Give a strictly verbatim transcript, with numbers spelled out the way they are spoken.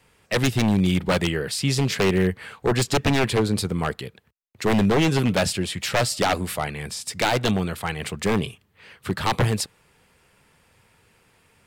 Everything you need, whether you're a seasoned trader or just dipping your toes into the market. Join the millions of investors who trust Yahoo Finance to guide them on their financial journey. For comprehensive